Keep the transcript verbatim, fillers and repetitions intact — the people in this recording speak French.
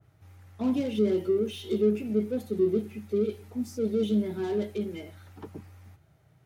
Engagé à gauche, il occupe des postes de député, conseiller général et maire.